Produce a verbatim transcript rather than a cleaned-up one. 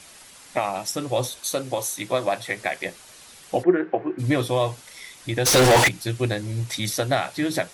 啊，生活生活习惯完全改变。我不能，我不没有说你的生活品质不能提升啊，就是想